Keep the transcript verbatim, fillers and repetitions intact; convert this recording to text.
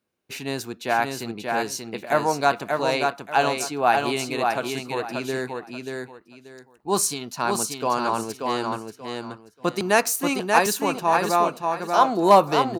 is with Jackson with because Jackson if because everyone got to play, got to play, I don't see why don't he didn't get a touch report either. either. either. We'll see in time we'll what's going on with him. On with him. But the next thing next I just want to talk about, talk about, I'm loving